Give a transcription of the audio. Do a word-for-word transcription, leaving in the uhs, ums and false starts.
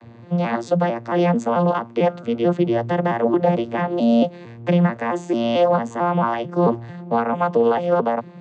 Ya, supaya kalian selalu update video-video terbaru dari kami. Terima kasih. Wassalamualaikum warahmatullahi wabarakatuh.